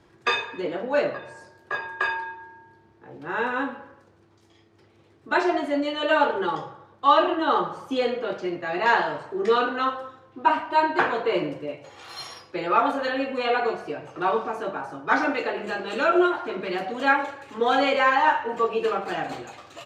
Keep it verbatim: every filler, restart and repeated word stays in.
de los huevos. Ahí va. Vayan encendiendo el horno. Horno ciento ochenta grados. Un horno bastante potente. Pero vamos a tener que cuidar la cocción. Vamos paso a paso. Vayan precalentando el horno. Temperatura moderada, un poquito más para arriba.